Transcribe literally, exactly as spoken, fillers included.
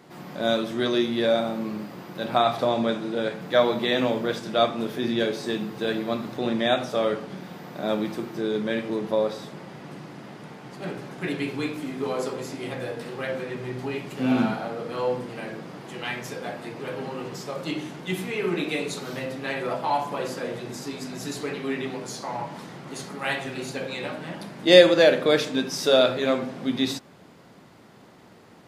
Uh, it was really um, at half time whether to go again or rest it up, and the physio said uh, you want to pull him out, so uh, we took the medical advice. It's been a pretty big week for you guys. Obviously you had that record in midweek, mm. uh, Lavelle, you know, Jermaine set that big record and stuff. Do you, do you feel you're already getting some momentum now? You're the halfway stage of the season. Is this when you really didn't want to start just gradually stepping it up now? Yeah, without a question. It's, uh, you know, we just